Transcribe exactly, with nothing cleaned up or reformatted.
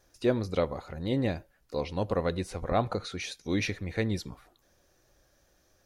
Система здравоохранения должно проводиться в рамках существующих механизмов.